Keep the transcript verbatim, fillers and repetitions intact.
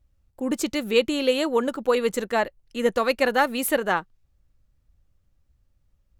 குடிச்சிட்டு வேட்டியிலேயே ஒண்ணுக்கு போய் வச்சிருக்கார். இத துவைக்கிறதா வீசுறதா?